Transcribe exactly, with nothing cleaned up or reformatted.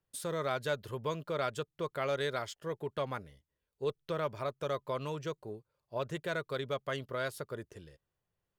କଂସର ରାଜା ଧ୍ରୁବଙ୍କ ରାଜତ୍ୱ କାଳରେ ରାଷ୍ଟ୍ରକୂଟମାନେ ଉତ୍ତର ଭାରତର କନୌଜକୁ ଅଧିକାର କରିବା ପାଇଁ ପ୍ରୟାସ କରିଥିଲେ ।